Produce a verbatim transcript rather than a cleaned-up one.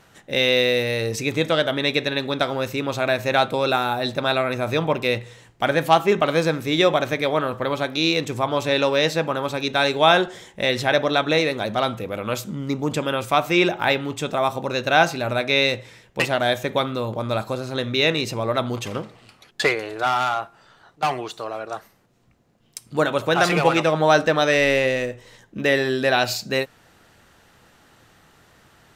Eh, sí que es cierto que también hay que tener en cuenta, como decimos, agradecer a todo la, el tema de la organización, porque parece fácil, parece sencillo, parece que, bueno, nos ponemos aquí, enchufamos el O B S, ponemos aquí tal igual, el share por la Play, venga, y para adelante, pero no es ni mucho menos fácil, hay mucho trabajo por detrás y la verdad que pues se agradece cuando, cuando las cosas salen bien y se valoran mucho, ¿no? Sí, da, da un gusto, la verdad. Bueno, pues cuéntame un poquito bueno. cómo va el tema de, de, de las... De...